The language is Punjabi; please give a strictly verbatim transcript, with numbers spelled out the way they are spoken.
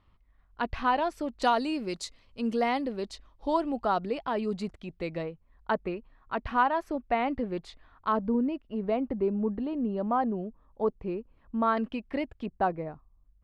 ਅਠਾਰਾਂ ਸੌ ਚਾਲ੍ਹੀ ਵਿੱਚ ਇੰਗਲੈਂਡ ਵਿੱਚ ਹੋਰ ਮੁਕਾਬਲੇ ਆਯੋਜਿਤ ਕੀਤੇ ਗਏ ਅਤੇ ਅਠਾਰਾਂ ਸੌ ਪੈਂਹਠ ਵਿੱਚ ਆਧੁਨਿਕ ਇਵੈਂਟ ਦੇ ਮੁੱਢਲੇ ਨਿਯਮਾਂ ਨੂੰ ਉੱਥੇ ਮਾਨਕੀਕ੍ਰਿਤ ਕੀਤਾ ਗਿਆ।